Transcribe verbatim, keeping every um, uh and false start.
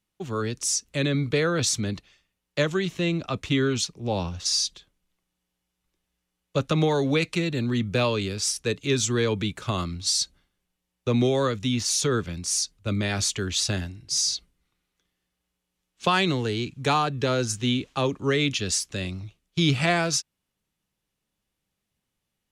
over. It's an embarrassment. Everything appears lost. But the more wicked and rebellious that Israel becomes, the more of these servants the master sends. Finally, God does the outrageous thing. He has